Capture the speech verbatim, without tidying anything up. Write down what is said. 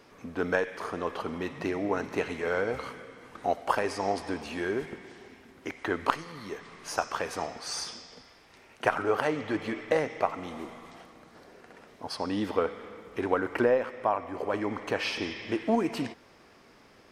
de mettre notre météo intérieure en présence de Dieu et que brille sa présence, car le règne de Dieu est parmi nous. Dans son livre, Éloi Leclerc parle du royaume caché. Mais où est-il ?